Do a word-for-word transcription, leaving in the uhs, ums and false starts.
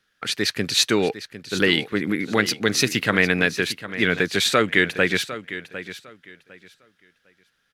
This can distort this can distort the league. We, we, when when City come in and they're just you know they're just so good, they just so good, they just so good, they just so good.